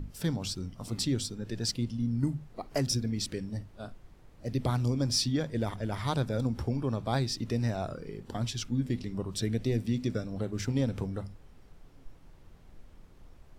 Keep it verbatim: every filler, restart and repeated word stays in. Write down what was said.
fem år siden og for ti år siden, at det, der skete lige nu, var altid det mest spændende? Ja. Er det bare noget, man siger, eller, eller har der været nogle punkter undervejs i den her øh, branches udvikling, hvor du tænker, det har virkelig været nogle revolutionerende punkter?